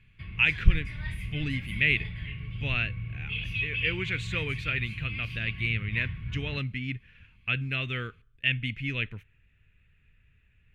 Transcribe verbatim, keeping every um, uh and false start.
I couldn't believe he made it. But it, it was just so exciting cutting up that game. I mean, Joel Embiid, another M V P like performance.